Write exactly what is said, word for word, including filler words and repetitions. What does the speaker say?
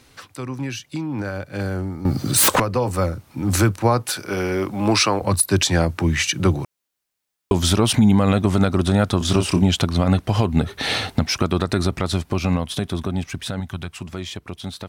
to również inne y, składowe wypłat y, muszą od stycznia pójść do góry. Wzrost minimalnego wynagrodzenia to wzrost również tak zwanych pochodnych. Na przykład dodatek za pracę w porze nocnej to zgodnie z przepisami kodeksu dwadzieścia procent stawki